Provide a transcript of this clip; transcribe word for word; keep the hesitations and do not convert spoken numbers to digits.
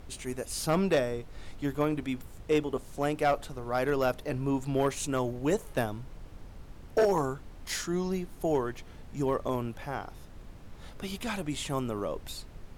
industry that someday you're going to be able to flank out to the right or left and move more snow with them, or truly forge your own path. But you got to be shown the ropes.